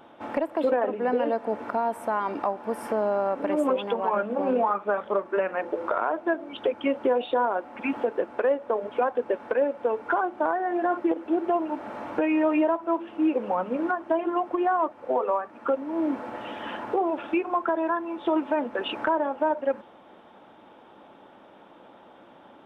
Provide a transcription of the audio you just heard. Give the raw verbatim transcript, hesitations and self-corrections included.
Crezi că și problemele cu casa au pus presiune? Nu știu, mă, nu avea probleme cu casa, niște chestii așa, scrise de presă, umflate de presă. Casa aia era pierdută, era pe o firmă, dar el locuia acolo, adică nu, o firmă care era insolventă și care avea drept